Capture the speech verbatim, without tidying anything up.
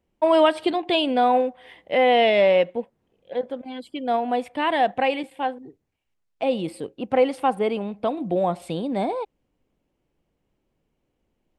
Não, eu acho que não tem, não. É, por- eu também acho que não, mas, cara, pra eles fazerem. É isso. E pra eles fazerem um tão bom assim, né?